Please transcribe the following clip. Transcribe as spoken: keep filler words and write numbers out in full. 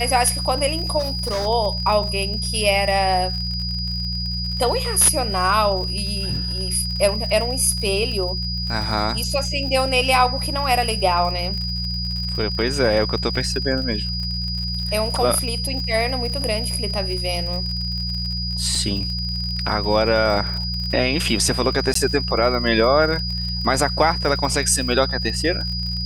Mas eu acho que quando ele encontrou alguém que era tão irracional e, e era um espelho, uhum. isso acendeu nele algo que não era legal, né? Pois é, é o que eu tô percebendo mesmo. É um conflito ah. interno muito grande que ele tá vivendo. Sim. Agora, é, enfim, você falou que a terceira temporada melhora, mas a quarta ela consegue ser melhor que a terceira?